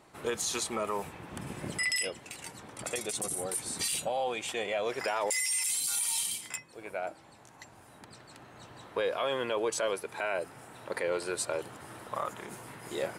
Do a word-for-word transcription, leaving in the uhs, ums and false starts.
It's just metal. Yep. I think this one works. Holy shit, yeah, look at that one. Look at that. Wait, I don't even know which side was the pad. Okay, it was this side. Wow, dude. Yeah.